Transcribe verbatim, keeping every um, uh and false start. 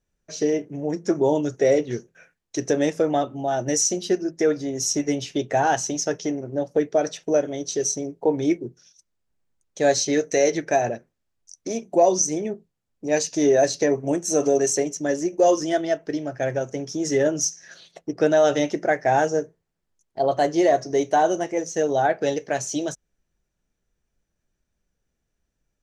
achei muito bom no tédio, que também foi uma, uma nesse sentido teu de se identificar, assim, só que não foi particularmente assim comigo, que eu achei o tédio, cara, igualzinho, e acho que acho que é muitos adolescentes, mas igualzinho a minha prima, cara, que ela tem quinze anos, e quando ela vem aqui para casa, ela tá direto deitada naquele celular com ele para cima,